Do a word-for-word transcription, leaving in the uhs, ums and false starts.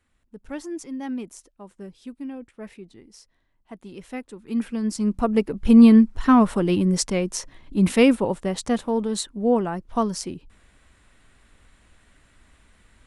The presence in their midst of the Huguenot refugees had the effect of influencing public opinion powerfully in the States in favor of their stadholders' warlike policy.